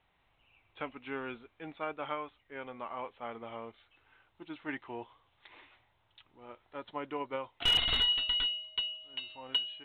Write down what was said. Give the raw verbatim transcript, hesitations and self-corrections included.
temperatures inside the house and on the outside of the house, which is pretty cool. But that's my doorbell. I just wanted to share.